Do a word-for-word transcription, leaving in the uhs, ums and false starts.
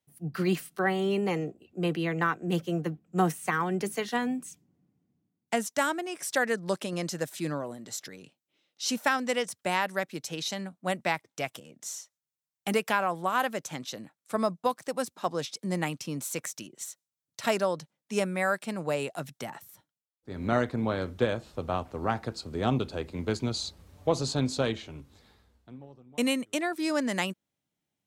grief brain and maybe you're not making the most sound decisions. As Dominique started looking into the funeral industry, she found that its bad reputation went back decades. And it got a lot of attention from a book that was published in the nineteen sixties, titled The American Way of Death. The American Way of Death, about the rackets of the undertaking business, was a sensation. And more than one in an interview in the nineteen